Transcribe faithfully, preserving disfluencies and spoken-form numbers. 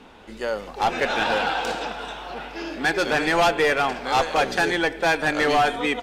आपका मैं तो धन्यवाद दे रहा हूँ, आपको अच्छा नहीं लगता है धन्यवाद भी।